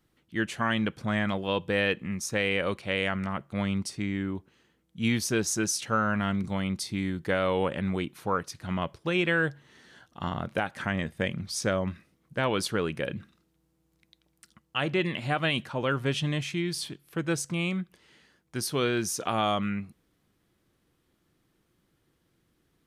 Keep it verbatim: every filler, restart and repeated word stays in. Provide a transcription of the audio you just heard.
you're trying to plan a little bit and say, okay, I'm not going to use this this turn. I'm going to go and wait for it to come up later, uh, that kind of thing. So that was really good. I didn't have any color vision issues for this game. This was um,